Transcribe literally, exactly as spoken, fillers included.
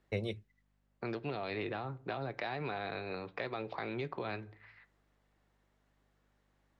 thế nhỉ? Đúng rồi, thì đó đó là cái mà cái băn khoăn nhất của anh.